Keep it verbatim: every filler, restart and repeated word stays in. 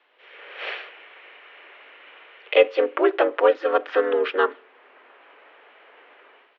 Этим пультом пользоваться нужно.